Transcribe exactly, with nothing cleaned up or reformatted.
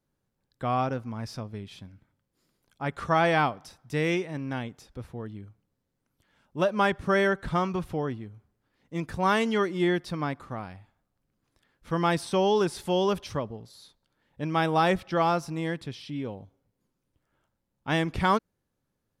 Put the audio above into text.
God of my salvation, I cry out day and night before you. Let my prayer come before you. Incline your ear to my cry. For my soul is full of troubles, and my life draws near to Sheol. I am counted